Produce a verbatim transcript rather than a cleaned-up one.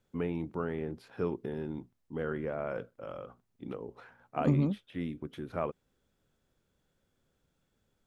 main brands, Hilton, Marriott, uh, you know, I H G, mm-hmm. which is Holiday